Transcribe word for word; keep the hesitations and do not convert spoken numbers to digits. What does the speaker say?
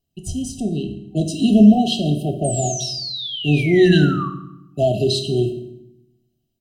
It's history. What's even more shameful, perhaps, is reading that history